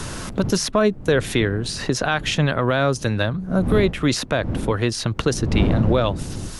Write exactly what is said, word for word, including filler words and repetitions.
But despite their fears, his action aroused in them a great respect for his simplicity and wealth.